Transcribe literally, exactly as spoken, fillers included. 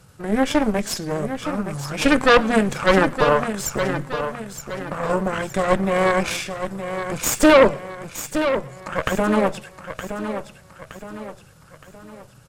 Maybe I should have mixed it up. I, I should have grabbed the entire box. Oh my god, Nash. But still, still, I, I don't know what's, I don't know what's, I don't know what's, I don't know what's.